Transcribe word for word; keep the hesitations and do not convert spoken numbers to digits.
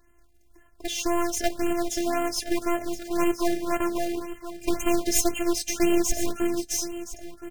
The shores of the Antios River is wide and wide, contain deciduous trees and roots.